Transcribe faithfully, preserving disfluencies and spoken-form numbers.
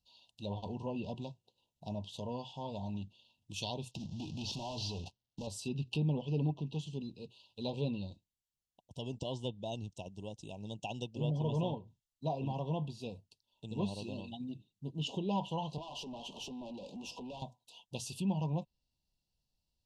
لو هقول رأيي قبلك، انا بصراحة يعني مش عارف بي- بيسمعوها ازاي. بس هي دي الكلمة الوحيدة اللي ممكن توصف ال- الاغاني يعني. طب انت قصدك بانهي بتاعت دلوقتي؟ يعني ما انت عندك دلوقتي مثلا المهرجانات، لا ال- المهرجانات بالذات. بص المهرجانات. يعني م- مش كلها بصراحة كمان، عشان عشان عشان ما- لا، مش كلها. بس في مهرجانات